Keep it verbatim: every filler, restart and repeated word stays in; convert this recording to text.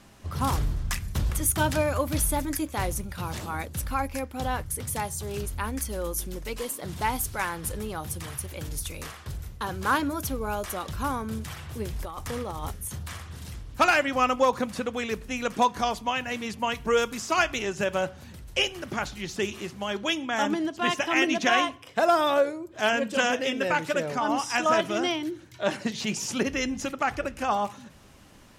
Com. Discover over seventy thousand car parts, car care products, accessories and tools from the biggest and best brands in the automotive industry. At my motor world dot com, we've got the lot. Hello everyone and welcome to the Wheeler Dealer Podcast. My name is Mike Brewer. Beside me as ever, in the passenger seat is my wingman, I'm in the back, Mister I'm Andy J. Back. Hello. And uh, in, in the there, back Michelle. of the car, I'm as ever, in. Uh, she slid into the back of the car.